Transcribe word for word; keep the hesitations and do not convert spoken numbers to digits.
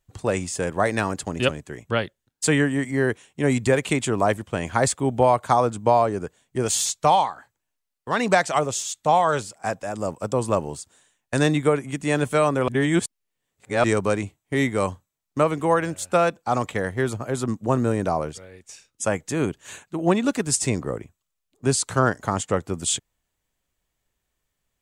play, he said, right now in twenty twenty-three. Yep, right. So you're, you're, you're, you know, you dedicate your life. You're playing high school ball, college ball. You're the, you're the star. Running backs are the stars at that level, at those levels. And then you go to get the N F L, and they're like, "Are you, yeah, yo, buddy? Here you go, Melvin Gordon, yeah. stud. I don't care. Here's here's a one million dollars." Right. It's like, dude, when you look at this team, Grody, this current construct of the